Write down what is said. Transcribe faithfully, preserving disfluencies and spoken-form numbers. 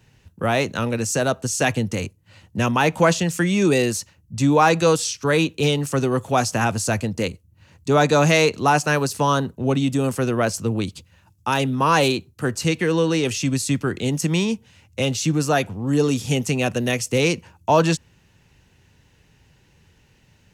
right? I'm going to set up the second date. Now, my question for you is, do I go straight in for the request to have a second date? Do I go, hey, last night was fun. What are you doing for the rest of the week? I might, particularly if she was super into me and she was like really hinting at the next date, I'll just